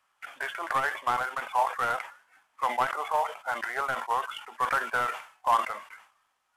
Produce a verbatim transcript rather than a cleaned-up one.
digital rights management software from Microsoft and RealNetworks to protect their content.